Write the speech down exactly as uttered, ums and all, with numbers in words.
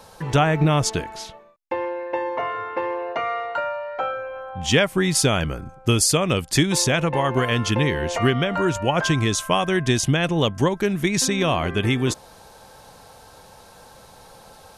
Diagnostics. Jeffrey Simon, the son of two Santa Barbara engineers, remembers watching his father dismantle a broken V C R that he was